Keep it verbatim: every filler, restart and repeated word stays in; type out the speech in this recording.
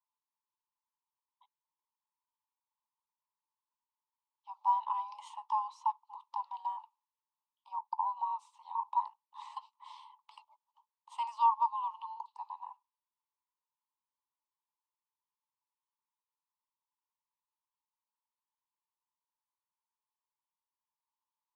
Ya ben aynı lisede olsak muhtemelen yok olmazdı ya ben. Bilmiyorum. Seni zorba bulurdum muhtemelen.